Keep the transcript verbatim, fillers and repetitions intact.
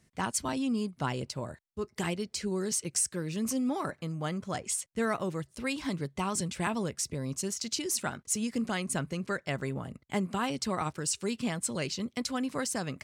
That's why you need Viator. Book guided tours, excursions, and more in one place. There are over three hundred thousand travel experiences to choose from, so you can find something for everyone. And Viator offers free cancellation and twenty-four seven